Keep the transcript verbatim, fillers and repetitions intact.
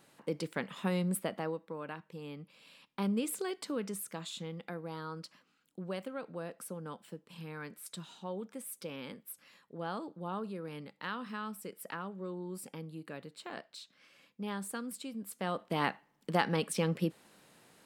the different homes that they were brought up in. And this led to a discussion around whether it works or not for parents to hold the stance, well, while you're in our house, it's our rules and you go to church. Now, some students felt that that makes young people